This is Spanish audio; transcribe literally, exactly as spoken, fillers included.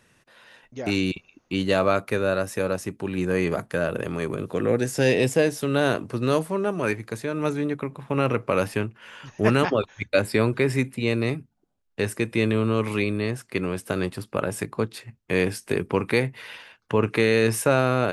Ya. y, y ya va a quedar así ahora sí pulido y va a quedar de muy buen color. Esa, esa es una, pues no fue una modificación, más bien yo creo que fue una reparación. Una modificación que sí tiene es que tiene unos rines que no están hechos para ese coche. Este, ¿por qué? Porque esa,